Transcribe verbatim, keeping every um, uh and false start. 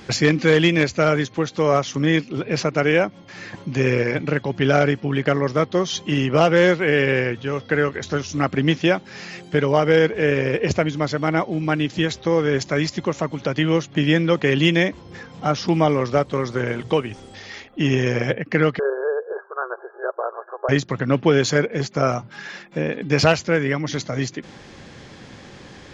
El presidente del I N E está dispuesto a asumir esa tarea de recopilar y publicar los datos y va a haber, eh, yo creo que esto es una primicia, pero va a haber eh, esta misma semana un manifiesto de estadísticos facultativos pidiendo que el I N E asuma los datos del COVID. Y eh, creo que es una necesidad para nuestro país porque no puede ser este eh, desastre, digamos, estadístico.